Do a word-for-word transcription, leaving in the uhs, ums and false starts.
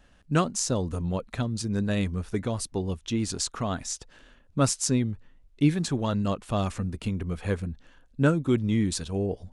Not seldom what comes in the name of the gospel of Jesus Christ must seem, even to one not far from the kingdom of heaven, no good news at all.